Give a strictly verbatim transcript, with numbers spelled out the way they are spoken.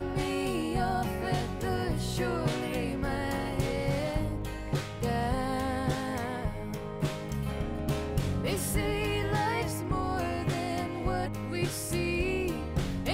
me off at the shore, lay my head down. They say life's more than what we see.